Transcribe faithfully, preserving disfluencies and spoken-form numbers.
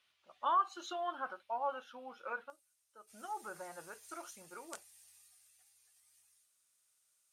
De âldste soan hat it âldershûs urven dat no bewenne wurdt troch syn broer.